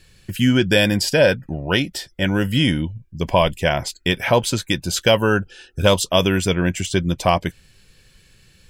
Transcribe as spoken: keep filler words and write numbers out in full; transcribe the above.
If you would then instead rate and review the podcast, it helps us get discovered. It helps others that are interested in the topic.